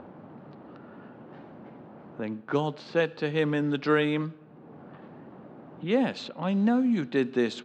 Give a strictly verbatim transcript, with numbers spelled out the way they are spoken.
Then God said to him in the dream, "Yes, I know you did this